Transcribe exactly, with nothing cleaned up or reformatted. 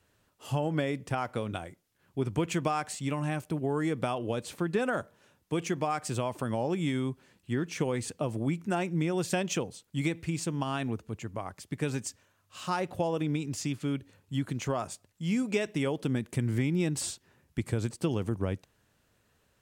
homemade taco night. With ButcherBox, you don't have to worry about what's for dinner. ButcherBox is offering all of you your choice of weeknight meal essentials. You get peace of mind with ButcherBox because it's high-quality meat and seafood you can trust. You get the ultimate convenience because it's delivered right.